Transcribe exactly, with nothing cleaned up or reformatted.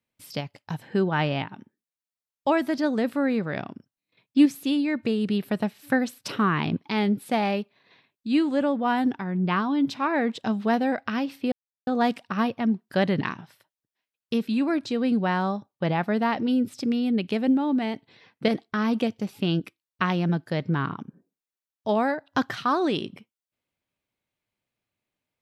of who I am. Or the delivery room. You see your baby for the first time and say, you little one are now in charge of whether I feel like I am good enough. If you are doing well, whatever that means to me in a given moment, then I get to think I am a good mom. Or a colleague.